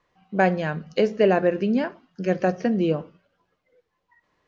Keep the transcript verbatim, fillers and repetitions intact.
Baina ez dela berdina gertatzen dio.